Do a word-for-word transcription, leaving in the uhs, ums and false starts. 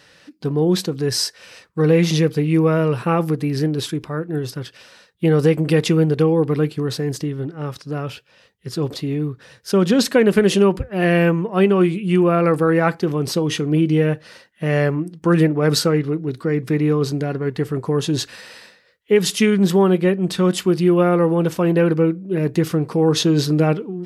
the most of this relationship that U L have with these industry partners, that, you know, they can get you in the door, but like you were saying, Stephen, after that, it's up to you. So just kind of finishing up, um, I know U L are very active on social media, um, brilliant website with, with great videos and that about different courses. If students want to get in touch with U L or want to find out about uh, different courses and that,